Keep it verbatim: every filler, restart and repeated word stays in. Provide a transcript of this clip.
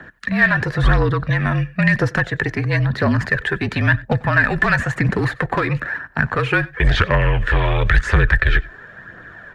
Ja na toto žalúdok nemám. Mne to stačí pri tých nehnuteľnostiach, čo vidíme. Úplne, úplne sa s týmto uspokojím. Akože. Že, o, v predstave také, že